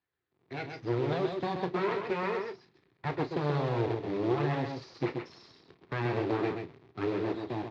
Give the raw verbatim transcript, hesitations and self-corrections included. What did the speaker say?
It's the Most Awful Podcast, episode one oh six. Hi everybody, I'm your host,